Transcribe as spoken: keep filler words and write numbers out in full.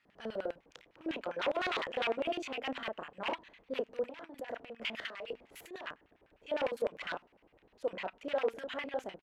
เออสมัยก่อนเนาะว่าเราไม่ได้ใช้การผ่าตัดเนาะเหล็กตัวนี้มันจะเป็นคล้ายๆเสื้อที่เราสวมทับสวมทับที่เราเสื้อผ้าที่เราใส่